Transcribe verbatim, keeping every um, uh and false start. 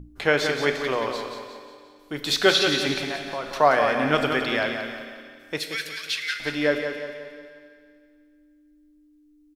Cursive with clause. We've discussed using connect by prior in another video. It's video.